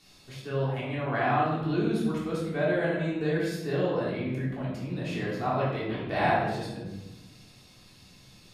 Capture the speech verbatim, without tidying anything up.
We're still hanging around. The Blues were supposed to be better, and I mean, they're still an eighty-three point team this year. It's not like they've been bad. It's just been